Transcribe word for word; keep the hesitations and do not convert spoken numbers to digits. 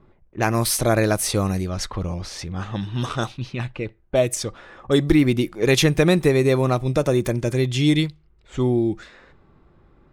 La nostra relazione di Vasco Rossi, mamma mia che pezzo, ho i brividi. Recentemente vedevo una puntata di trentatré giri su